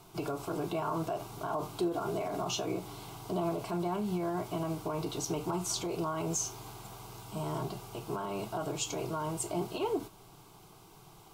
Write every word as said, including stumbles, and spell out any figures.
to go further down, but I'll do it on there and I'll show you. And I'm going to come down here and I'm going to just make my straight lines and make my other straight lines and in.